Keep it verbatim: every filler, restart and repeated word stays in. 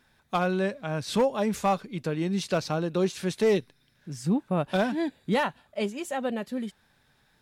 alle äh, so einfach Italienisch, dass alle Deutsch versteht. Super. Äh? Ja, es ist aber natürlich